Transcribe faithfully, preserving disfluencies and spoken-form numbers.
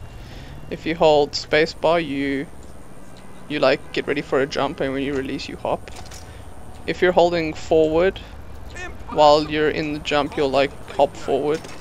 If you hold spacebar, you you like get ready for a jump, and when you release, you hop. If you're holding forward while you're in the jump, you'll like hop forward.